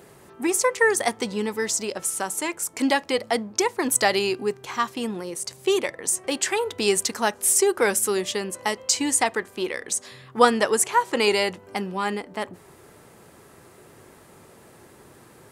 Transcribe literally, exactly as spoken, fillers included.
Researchers at the University of Sussex conducted a different study with caffeine-laced feeders. They trained bees to collect sucrose solutions at two separate feeders, one that was caffeinated and one that